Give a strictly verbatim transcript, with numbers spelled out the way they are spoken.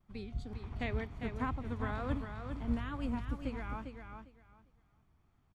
Beach. Okay, we're at the top of the road, and now we have to figure out